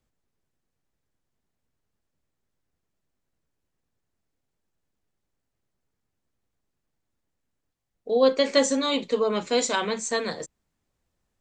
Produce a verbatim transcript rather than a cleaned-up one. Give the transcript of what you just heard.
هو تالتة ثانوي بتبقى ما فيهاش اعمال سنة.